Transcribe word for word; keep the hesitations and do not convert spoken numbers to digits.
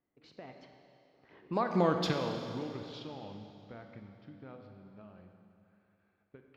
Expect. Mark Martell wrote a song back in two thousand nine that